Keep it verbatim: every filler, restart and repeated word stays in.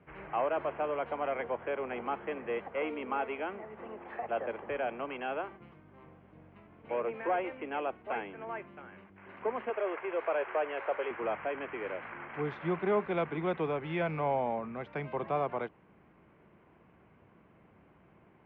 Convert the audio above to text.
Ahora ha pasado la cámara a recoger una imagen de Amy Madigan, la tercera nominada, por Twice in a Lifetime. ¿Cómo se ha traducido para España esta película, Jaime Figueras? Pues yo creo que la película todavía no, no está importada para España.